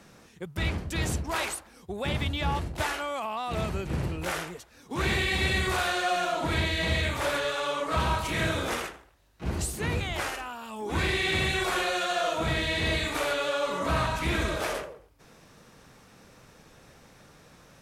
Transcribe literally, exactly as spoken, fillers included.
A big disgrace, waving your banner all over the place. We will, we will rock you. Sing it out. We will, we will rock you.